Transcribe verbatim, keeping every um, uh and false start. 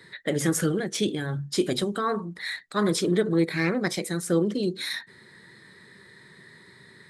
Tại vì sáng sớm là chị à, chị phải trông con con nhà chị mới được mười tháng mà chạy sáng sớm thì